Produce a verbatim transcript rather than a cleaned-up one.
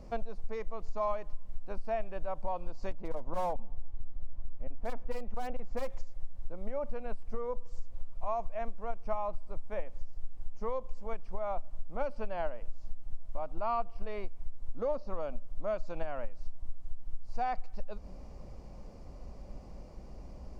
And as people saw it, descended upon the city of Rome. In fifteen twenty-six, the mutinous troops of Emperor Charles the Fifth, troops which were mercenaries, but largely Lutheran mercenaries, sacked